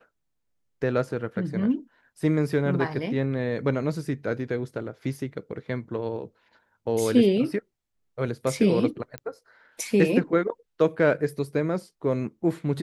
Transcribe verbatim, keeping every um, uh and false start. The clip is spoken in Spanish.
Te lo hace reflexionar. Ujú. Sin mencionar de que Vale. tiene, bueno, no sé si a ti te gusta la física, por ejemplo, o el Sí, espacio, o el espacio, o los sí, planetas. Este sí. juego toca estos temas con, uf,